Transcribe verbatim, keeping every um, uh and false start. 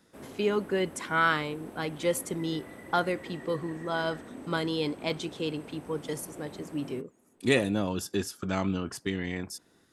feel good time, like, just to meet other people who love money and educating people just as much as we do. Yeah, no, it's it's phenomenal experience.